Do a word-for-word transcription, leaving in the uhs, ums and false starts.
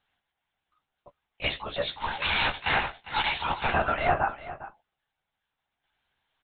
Eskuz esku, hori floja da, dorea da.